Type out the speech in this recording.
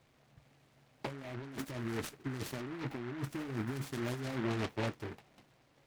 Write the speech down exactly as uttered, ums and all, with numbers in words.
Hola, buenas tardes. Les saludo con gusto desde Celaya, Guanajuato.